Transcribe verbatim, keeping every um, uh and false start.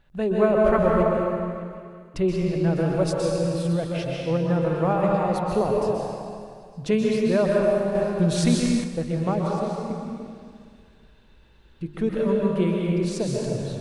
They were probably meditating another Western insurrection or another Rye House plot. James therefore conceived that he might, he could only gain the sentence.